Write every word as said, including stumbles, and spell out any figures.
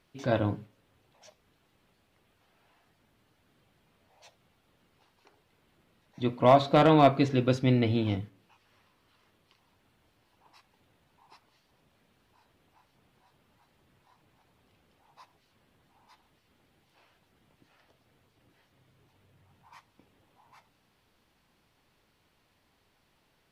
करूं जो क्रॉस कर रहा हूं आपके सिलेबस में नहीं है।